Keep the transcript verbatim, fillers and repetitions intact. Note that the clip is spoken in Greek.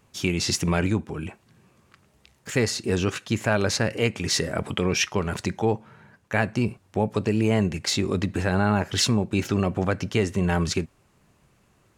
χείριση στη Μαριούπολη. Χθες η Αζωφική θάλασσα έκλεισε από το ρωσικό ναυτικό, κάτι που αποτελεί ένδειξη ότι πιθανά να χρησιμοποιηθούν αποβατικές δυνάμεις